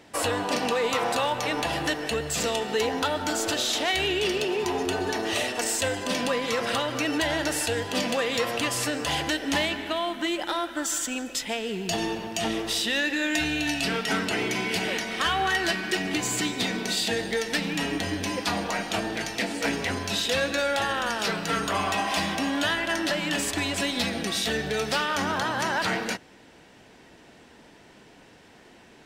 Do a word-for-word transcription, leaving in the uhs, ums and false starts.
Certain way of talking that puts all the others to shame. A certain way of hugging and a certain way of kissing that make all the others seem tame. Sugary, sugary, how I love to kiss you, sugary. How I love to kiss you, sugar ah, sugar ah. Night and day to squeeze you, sugar ah.